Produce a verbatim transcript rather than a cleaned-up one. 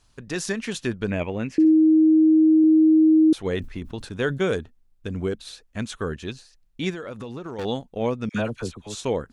Disinterested benevolence persuade people to their good than whips and scourges, either of the literal or the metaphysical sort.